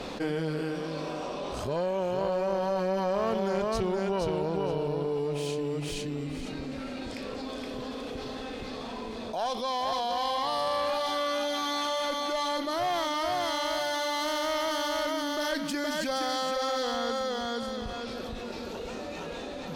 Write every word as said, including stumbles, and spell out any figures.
خانت باشی آقا